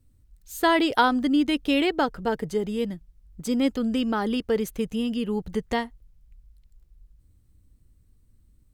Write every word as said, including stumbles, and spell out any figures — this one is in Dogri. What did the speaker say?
साढ़ी आमदनी दे केह्ड़े बक्ख बक्ख जरिये न जि'नें तुं'दी माली परिस्थितियें गी रूप दित्ता ऐ?